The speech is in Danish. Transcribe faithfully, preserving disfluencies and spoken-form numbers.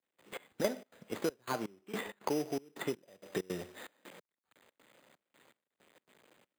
Men i stedet har vi jo det gode hoved til at øh,